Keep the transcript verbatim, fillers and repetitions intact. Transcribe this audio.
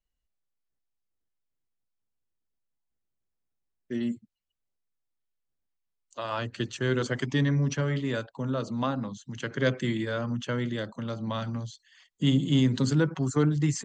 Sí. Ay, qué chévere. O sea que tiene mucha habilidad con las manos, mucha creatividad, mucha habilidad con las manos. Y, y entonces le puso el diseño